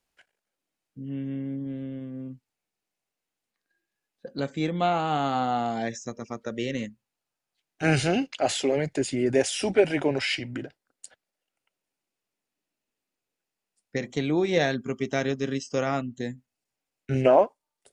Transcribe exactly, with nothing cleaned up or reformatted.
Mm, la firma è stata fatta bene. Mhm, assolutamente sì, ed è super riconoscibile. Perché lui è il proprietario del ristorante. No?